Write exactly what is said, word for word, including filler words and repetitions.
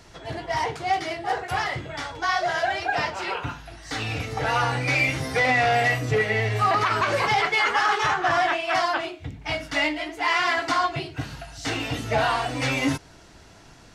In the back and in the front, my lovey got you. She's got me spending. Oh, spending all your money on me and spending time on me. She's got me.